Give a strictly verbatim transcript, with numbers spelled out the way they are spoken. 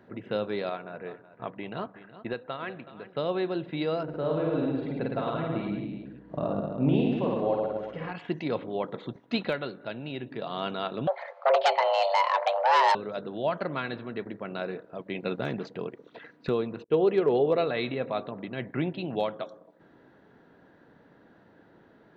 இப்படி சர்வே ஆனாரு அப்படின்னா இதை தாண்டி இந்த சர்வைவல் ஃபியர் சர்வைவல் இன்ஸ்டிங்க்டை தாண்டி need for water, scarcity of water, சுத்தி கடல் தண்ணி இருக்கு ஆனாலும் ஒரு அது வாட்டர் மேனேஜ்மெண்ட் எப்படி பண்ணாரு அப்படின்றது தான் இந்த ஸ்டோரி. ஸோ இந்த ஸ்டோரியோட ஓவரால் ஐடியா பார்த்தோம் அப்படின்னா ட்ரிங்கிங் வாட்டர்